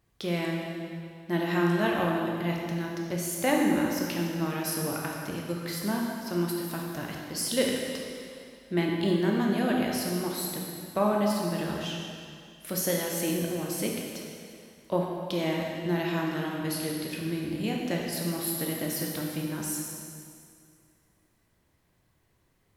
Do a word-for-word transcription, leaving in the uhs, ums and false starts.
När det handlar om rätten att bestämma så kan det vara så att det är vuxna som måste fatta ett beslut. Men innan man gör det så måste barnet som berörs få säga sin åsikt. Och när det handlar om beslut från myndigheter så måste det dessutom finnas